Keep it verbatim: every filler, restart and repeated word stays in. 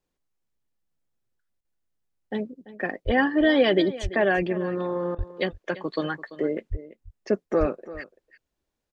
なんなんか、エアフライヤーで一から揚げ物やったことなくて、ちょっと